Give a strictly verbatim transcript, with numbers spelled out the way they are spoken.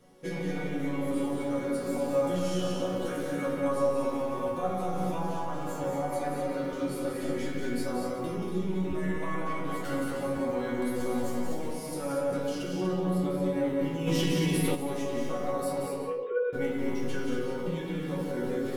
Mniejszych miejscowości, tak, ale są mieli poczucie, że to nie tylko wtedy